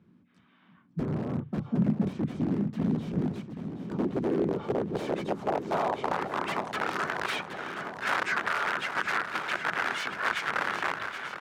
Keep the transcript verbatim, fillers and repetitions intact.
one hundred sixty-eight tennessee, cultivated one hundred sixty-four thousand acres of timberlands, captured lands which are indigenous and restoration.